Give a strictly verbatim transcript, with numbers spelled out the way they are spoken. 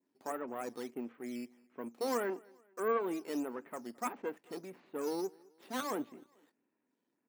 part of why breaking free from porn early in the recovery process can be so challenging.